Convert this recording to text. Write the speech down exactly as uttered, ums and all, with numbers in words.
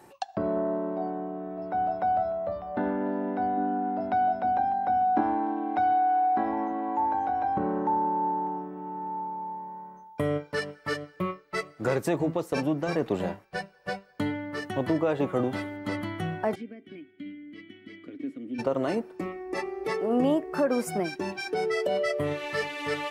घरचे खूपच समजूतदार आहे तुझ्या, मग तू का अशी खडूस? अजिबात नाही. घरचे समजूतदार नाहीत? मी खडूस नाही.